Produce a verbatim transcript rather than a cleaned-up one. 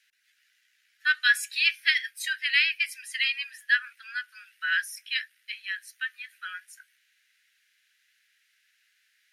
Tabbas كيف تشوف لي في تمسريني مزدغ نطمنا تنباسك هي اسبانيا فرنسا